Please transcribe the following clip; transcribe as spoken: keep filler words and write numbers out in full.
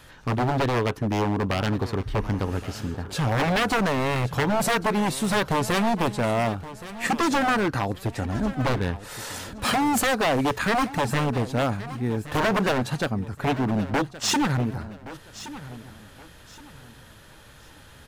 어, 녹음 자료와 같은 내용으로 말하는 것으로 기억한다고 밝혔습니다. 자, 얼마 전에 검사들이 수사 대상이 되자 휴대전화를 다 없앴잖아요. 네네. 판사가 이게 탄핵 대상이 되자 이게 대법원장을 찾아갑니다. 그래도 우리는 녹취를 합니다.